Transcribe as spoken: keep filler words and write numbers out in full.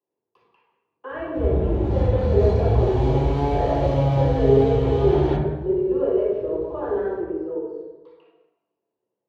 I N E C Central Electoral Commission Electoral Commission Nigeria dey do election come announce di results.